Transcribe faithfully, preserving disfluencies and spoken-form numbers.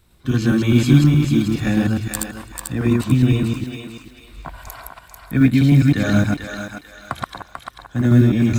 There's a maybe he had every teenage every teenage dad. I know it is